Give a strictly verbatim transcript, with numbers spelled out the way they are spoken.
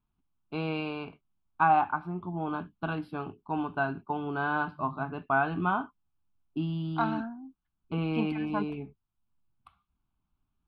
eh, ha- hacen como una tradición como tal, con unas hojas de palma y Ah, qué interesante. eh,